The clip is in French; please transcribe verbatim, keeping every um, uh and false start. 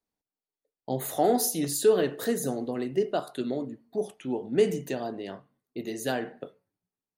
En France, il serait présent dans les départements du pourtour méditerranéen et des Alpes.